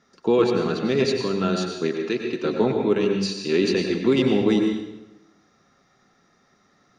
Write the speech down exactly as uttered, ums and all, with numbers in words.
Koosnevas meeskonnas võib tekkida konkurents ja isegi võimuvõit.